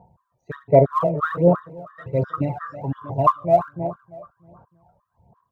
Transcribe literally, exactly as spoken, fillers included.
Se encargó luego de gestionar como